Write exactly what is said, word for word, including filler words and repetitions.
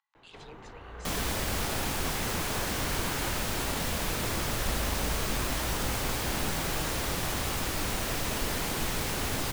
If you please.